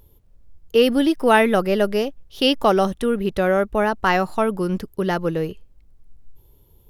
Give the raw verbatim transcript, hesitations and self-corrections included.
এইবুলি কোৱাৰ লগে লগে সেই কলহটোৰ ভিতৰৰ পৰা পায়সৰ গোন্ধ ওলাবলৈ